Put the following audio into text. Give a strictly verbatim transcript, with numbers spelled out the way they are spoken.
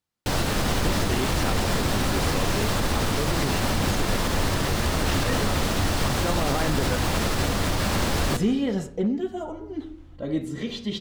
Seht ihr das Ende da unten? Da geht's richtig